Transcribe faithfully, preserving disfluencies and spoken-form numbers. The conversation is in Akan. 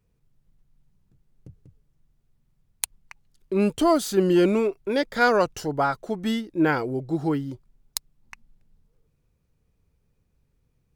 Ntoosi mmienu ne carrot baako bi na wogu hɔ yi.